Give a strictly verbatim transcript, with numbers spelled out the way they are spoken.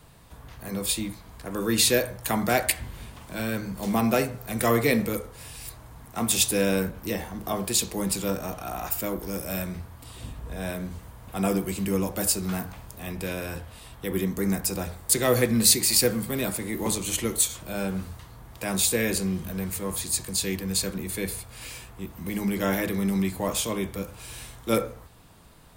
and obviously have a reset, come back um, on Monday and go again. But I'm just, uh, yeah, I'm, I'm disappointed. I, I, I felt that um, um, I know that we can do a lot better than that, and uh, yeah, we didn't bring that today. To go ahead in the sixty-seventh minute, I think it was, I've just looked um, downstairs, and, and then for obviously to concede in the seventy-fifth, we normally go ahead and we're normally quite solid. But look,